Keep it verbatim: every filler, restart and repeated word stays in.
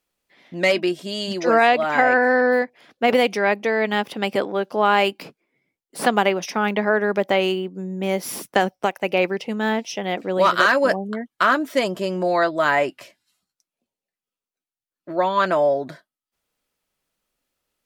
maybe he drugged was like, her. Maybe they drugged her enough to make it look like somebody was trying to hurt her, but they missed the, like they gave her too much, and it really. Well, I would. Her. I'm thinking more like Ronald